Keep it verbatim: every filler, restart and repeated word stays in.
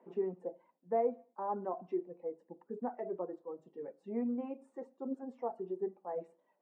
opportunity. They are not duplicatable because not everybody's going to do it. So you need systems and strategies in place